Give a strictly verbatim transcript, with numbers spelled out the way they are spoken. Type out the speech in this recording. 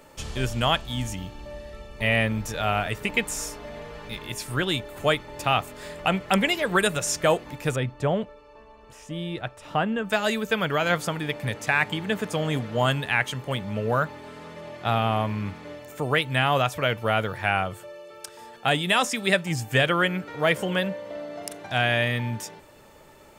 It is not easy, and uh, I think it's it's really quite tough. I'm I'm gonna get rid of the scout because I don't see a ton of value with him. I'd rather have somebody that can attack, even if it's only one action point more. Um, for right now, that's what I'd rather have. Uh, you now see we have these veteran riflemen, and